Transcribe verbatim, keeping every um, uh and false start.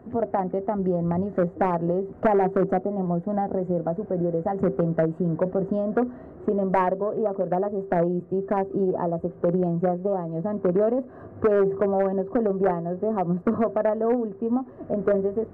Importante también manifestarles que a la fecha tenemos unas reservas superiores al setenta y cinco por ciento, sin embargo, y de acuerdo a las estadísticas y a las experiencias de años anteriores, pues como buenos colombianos dejamos todo para lo último, entonces